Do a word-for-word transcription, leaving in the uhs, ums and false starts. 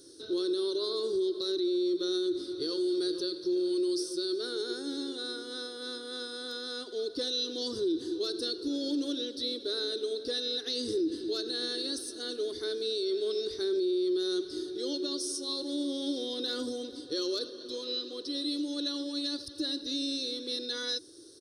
ونراه قريبا يوم تكون السماء كالمهل وتكون الجبال كالعهن ولا يسأل حميم حميما يبصرونهم يود المجرم لو يفتدي من عذاب